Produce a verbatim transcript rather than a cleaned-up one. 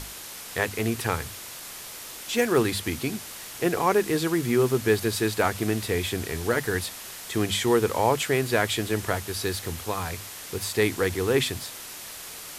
at any time. Generally speaking, an audit is a review of a business's documentation and records to ensure that all transactions and practices comply with state regulations.